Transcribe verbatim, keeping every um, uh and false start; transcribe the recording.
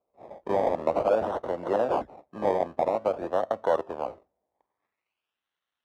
Les batalles estrangers no van parar d'arribar a Còrsega.